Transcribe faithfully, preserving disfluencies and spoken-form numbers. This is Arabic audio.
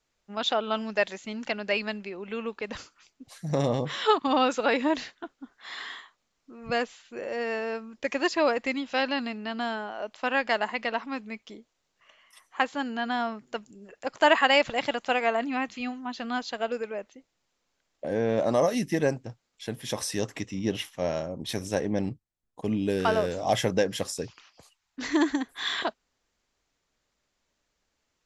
ما شاء الله المدرسين كانوا دايما بيقولوا له كده اه. وهو صغير. بس آه، انت كده شوقتني فعلا ان انا اتفرج على حاجة لأحمد مكي. حاسة ان انا، طب اقترح عليا في الاخر اتفرج على انهي واحد فيهم عشان انا هشغله دلوقتي. آه، انا رأيي طير انت، عشان في شخصيات كتير فمش هتزهقي من كل خلاص. آه، عشر دقايق بشخصية.